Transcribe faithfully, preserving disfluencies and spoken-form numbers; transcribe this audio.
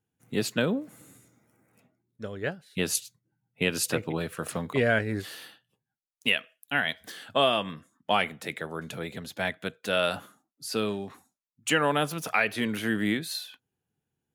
Yes, no? No, yes. Yes. He had to step Thank away you. for a phone call. Yeah, he's... Yeah, all right. Um, well, I can take over until he comes back. But, uh, so, general announcements, iTunes reviews.